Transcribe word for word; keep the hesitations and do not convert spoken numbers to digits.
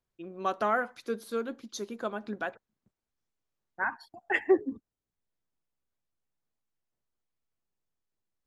moteur, puis tout ça, là, puis checker comment que le bateau marche.